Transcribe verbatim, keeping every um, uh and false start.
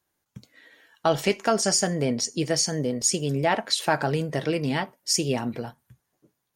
El fet que els ascendents i descendents siguin llargs fa que l'interlineat sigui ample.